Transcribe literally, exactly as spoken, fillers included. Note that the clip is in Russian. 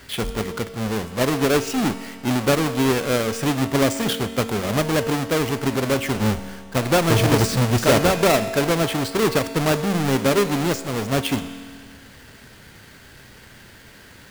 сейчас скажу, как это называется, «Дороги России» или «Дороги э, средней полосы», что-то такое, она была принята уже при Горбачеве. Когда начали, когда, да, когда начали строить автомобильные дороги местного значения.